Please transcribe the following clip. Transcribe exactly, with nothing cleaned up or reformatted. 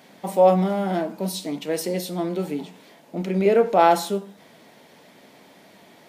de uma forma consistente. Vai ser esse o nome do vídeo. Um primeiro passo